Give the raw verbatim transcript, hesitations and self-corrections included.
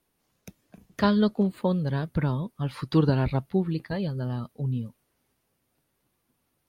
Cal no confondre, però, el futur de la república i el de la unió.